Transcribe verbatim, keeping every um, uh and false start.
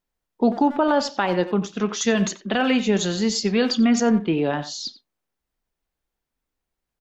Ocupa l'espai de construccions religioses i civils més antigues.